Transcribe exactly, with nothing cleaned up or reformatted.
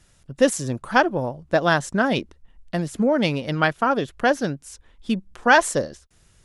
But this is incredible that last night and this morning in my father's presence, he presses